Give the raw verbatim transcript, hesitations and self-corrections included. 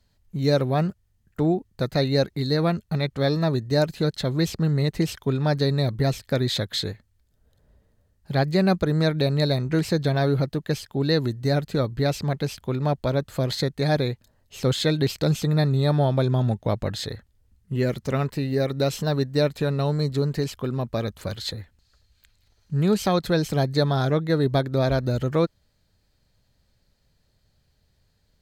Year one two તથા year eleven અને ટ્વેલ્વના વિદ્યાર્થીઓ છવ્વીસમી મેથી સ્કૂલમાં જઈને અભ્યાસ કરી શકશે. રાજ્યના પ્રીમિયર ડેનિયલ એન્ડ્રુસે જણાવ્યું હતું કે સ્કૂલે વિદ્યાર્થીઓ અભ્યાસ માટે સ્કૂલમાં પરત ફરશે ત્યારે સોશિયલ ડિસ્ટન્સિંગના નિયમો અમલમાં મૂકવા પડશે. યર ત્રણથી યર દસના વિદ્યાર્થીઓ નવમી જૂનથી સ્કૂલમાં પરત ફરશે. ન્યૂ સાઉથ વેલ્સ રાજ્યમાં આરોગ્ય વિભાગ દ્વારા દરરોજ